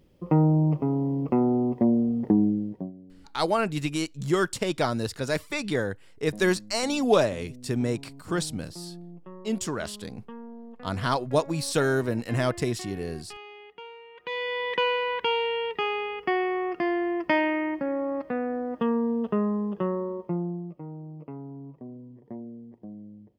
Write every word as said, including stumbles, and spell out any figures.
I wanted you to get your take on this because I figure if there's any way to make Christmas interesting on how what we serve and, and how tasty it is,